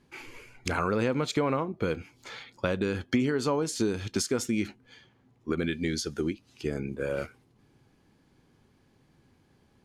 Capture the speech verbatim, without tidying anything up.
I don't really have much going on, but glad to be here as always to discuss the limited news of the week. And uh,